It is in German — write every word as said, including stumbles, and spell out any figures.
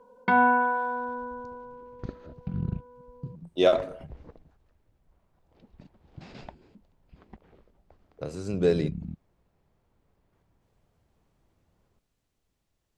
Ja. Das ist in Berlin.